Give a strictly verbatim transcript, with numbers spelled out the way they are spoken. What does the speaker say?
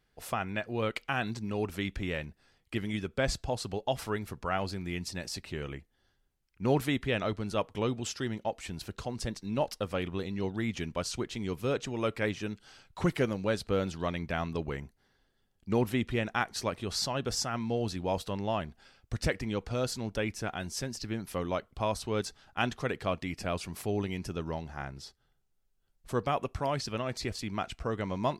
Fan Network and NordVPN, giving you the best possible offering for browsing the internet securely. NordVPN opens up global streaming options for content not available in your region by switching your virtual location quicker than Wes Burns running down the wing. NordVPN acts like your cyber Sam Morsey whilst online, protecting your personal data and sensitive info like passwords and credit card details from falling into the wrong hands. For about the price of an I T F C match program a month,